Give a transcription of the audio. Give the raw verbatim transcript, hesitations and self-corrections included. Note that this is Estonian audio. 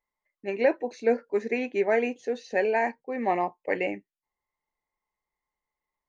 Ning lõpuks lõhkus riigi valitsus selle kui monopoli.